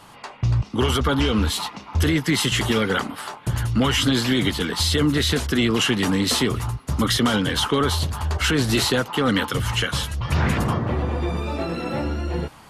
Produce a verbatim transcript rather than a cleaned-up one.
Грузоподъемность три тысячи килограммов. Мощность двигателя семьдесят три лошадиные силы. Максимальная скорость шестьдесят километров в час.